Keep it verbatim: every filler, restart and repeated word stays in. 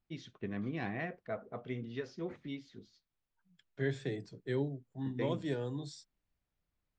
Isso, porque na minha época aprendia-se ofícios, Perfeito. Eu, com nove entende? anos,